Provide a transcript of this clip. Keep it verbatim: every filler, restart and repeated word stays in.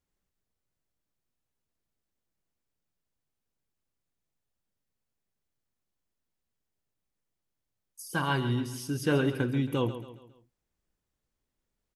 鲨鱼吃下了一颗绿豆。